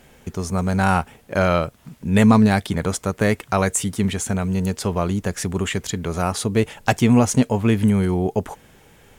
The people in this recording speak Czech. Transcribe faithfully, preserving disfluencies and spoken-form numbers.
To znamená, nemám nějaký nedostatek, ale cítím, že se na mě něco valí, tak si budu šetřit do zásoby a tím vlastně ovlivňuju obchod.